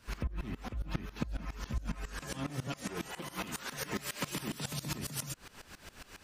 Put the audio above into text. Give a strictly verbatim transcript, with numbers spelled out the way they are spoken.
one hundred fifty.